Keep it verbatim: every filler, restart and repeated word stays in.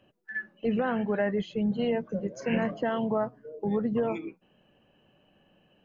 ivangura rishingiye ku gitsina cyangwa uburyo